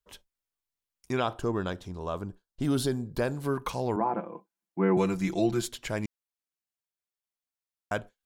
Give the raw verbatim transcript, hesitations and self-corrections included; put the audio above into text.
In October nineteen eleven, he was in Denver, Colorado, where one of the oldest Chinese had